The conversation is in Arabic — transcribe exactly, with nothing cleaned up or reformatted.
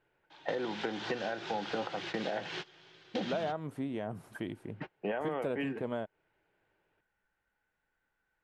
حلو، ب ميتين ألف و ميتين وخمسين ألف. لا يا عم، في يا عم، في في يا عم في ب تلاتين مفيش. كمان.